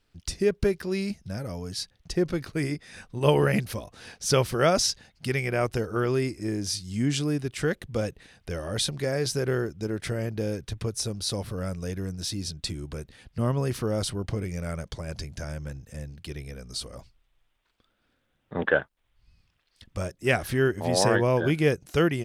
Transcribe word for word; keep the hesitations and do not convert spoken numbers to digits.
typically, not always, typically low rainfall. So for us, getting it out there early is usually the trick, but there are some guys that are that are trying to, to put some sulfur on later in the season too. But normally for us, we're putting it on at planting time and, and getting it in the soil. Okay. But yeah, if you're if you All say, right, well, yeah. we get thirty